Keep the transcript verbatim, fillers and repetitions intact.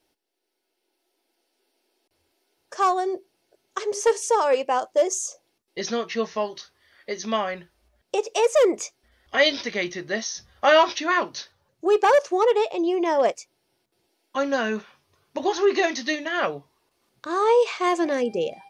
Colin, I'm so sorry about this. It's not your fault. It's mine. It isn't. I instigated this. I asked you out. We both wanted it and you know it. I know. But what are we going to do now? I have an idea.